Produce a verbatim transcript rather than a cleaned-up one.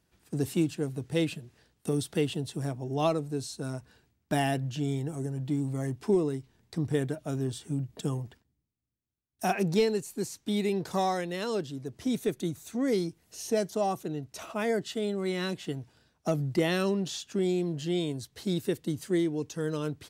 for the future of the patient. Those patients who have a lot of this uh, bad gene are going to do very poorly compared to others who don't. Uh, again, it's the speeding car analogy. The p fifty-three sets off an entire chain reaction of downstream genes. p fifty-three will turn on p